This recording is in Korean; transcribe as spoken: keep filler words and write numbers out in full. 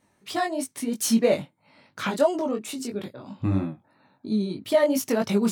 피아니스트의 집에 가정부로 취직을 해요. 음. 이 피아니스트가 되고